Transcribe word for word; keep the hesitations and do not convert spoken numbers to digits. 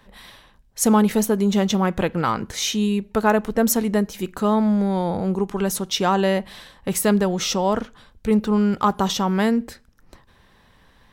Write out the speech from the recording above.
se manifestă din ce în ce mai pregnant și pe care putem să-l identificăm în grupurile sociale extrem de ușor, printr-un atașament